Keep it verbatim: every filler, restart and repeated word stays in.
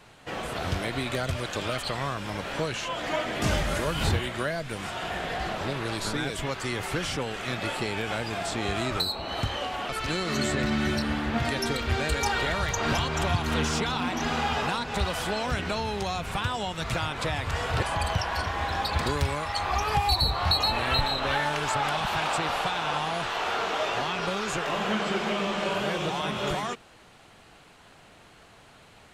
Uh, maybe he got him with the left arm on the push. Jordan said he grabbed him. I didn't really see it. That's what the official indicated. I didn't see it either. Tough news. Get to it in a minute. Derrick bumped off the shot, knocked to the floor, and no uh, foul on the contact. Brewer. And there's an offensive foul on Boozer.